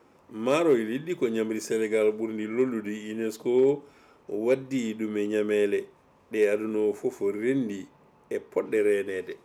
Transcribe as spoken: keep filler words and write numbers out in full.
Maro e liɗɗi ko ñamri Sénégal ɓurdi lollude UNESCO waddi ɗum e ñamele ɗe aduna o foof rendi e poɗɗe renede